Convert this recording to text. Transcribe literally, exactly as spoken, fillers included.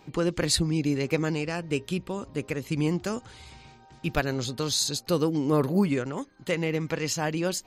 puede presumir y de qué manera de equipo, de crecimiento. Y para nosotros es todo un orgullo, ¿no? Tener empresarios